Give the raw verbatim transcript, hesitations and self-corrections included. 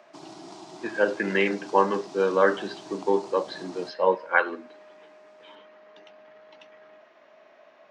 It has been named one of the largest football clubs in the South Island.